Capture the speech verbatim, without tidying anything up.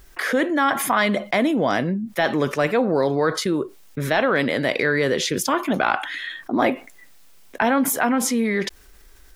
could not find anyone that looked like a World War Two veteran in the area that she was talking about. I'm like, I don't, I don't see who you're